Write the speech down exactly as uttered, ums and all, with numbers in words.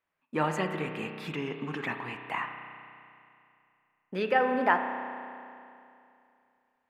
여자들에게 길을 물으라고 했다. 네가 운이 나...